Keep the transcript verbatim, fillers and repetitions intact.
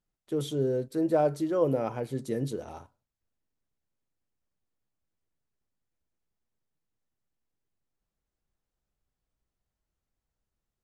就是增加肌肉呢，还是减脂啊？